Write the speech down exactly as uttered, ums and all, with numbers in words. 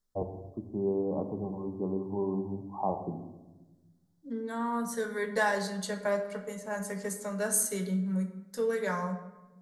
É porque a tecnologia ela evolui muito rápido. Nossa, é verdade. Não tinha parado pra pensar nessa questão da Siri. Muito legal.